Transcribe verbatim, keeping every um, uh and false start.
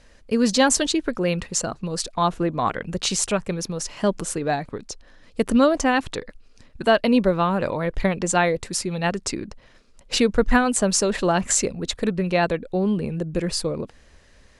It was just when she proclaimed herself most awfully modern that she struck him as most helplessly backwards. Yet the moment after, without any bravado or apparent desire to assume an attitude, she would propound some social axiom which could have been gathered only in the bitter soil of